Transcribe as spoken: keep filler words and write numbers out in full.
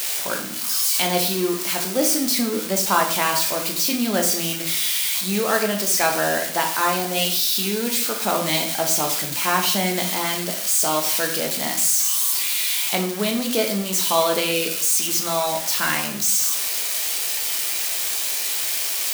importance. And if you have listened to this podcast or continue listening, you are going to discover that I am a huge proponent of self-compassion and self-forgiveness. And when we get in these holiday seasonal times,